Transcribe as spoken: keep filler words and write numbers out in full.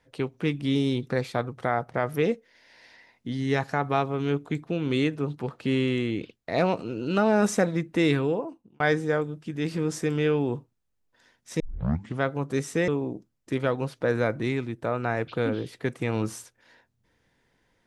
que eu peguei emprestado pra, pra ver e acabava meio que com medo, porque é um- não é uma série de terror, mas é algo que deixa você meio sem o que vai acontecer. Eu tive alguns pesadelos e tal, na época, acho que eu tinha uns